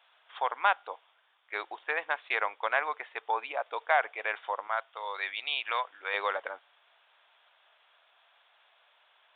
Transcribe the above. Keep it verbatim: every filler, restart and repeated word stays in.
formato, que ustedes nacieron con algo que se podía tocar, que era el formato de vinilo, luego la trans